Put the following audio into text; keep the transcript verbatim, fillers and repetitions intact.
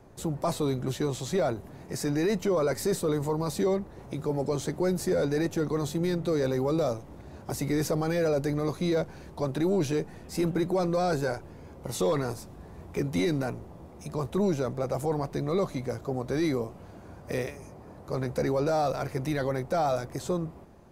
Es un paso de inclusión social, es el derecho al acceso a la información y como consecuencia el derecho al conocimiento y a la igualdad. Así que de esa manera la tecnología contribuye siempre y cuando haya personas que entiendan y construyan plataformas tecnológicas, como te digo, eh, Conectar Igualdad, Argentina Conectada, que son